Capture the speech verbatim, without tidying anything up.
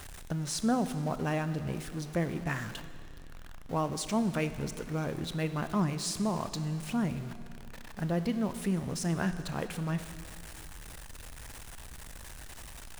and the smell from what lay underneath was very bad, while the strong vapours that rose made my eyes smart and inflame, and I did not feel the same appetite for my...